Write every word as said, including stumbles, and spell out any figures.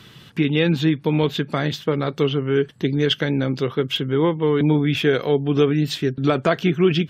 pieniędzy i pomocy państwa na to, żeby tych mieszkań nam trochę przybyło, bo mówi się o budownictwie dla takich ludzi,